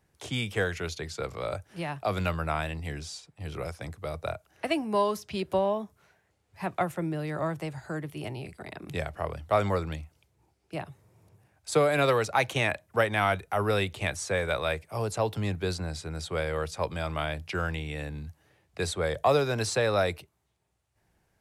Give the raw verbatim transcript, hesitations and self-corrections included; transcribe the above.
key characteristics of a yeah. of a number nine, and here's here's what I think about that. I think most people have are familiar, or if they've heard of the Enneagram. Yeah, probably, probably more than me. Yeah. So in other words, I can't right now. I, I really can't say that like, oh, it's helped me in business in this way, or it's helped me on my journey in this way, other than to say like,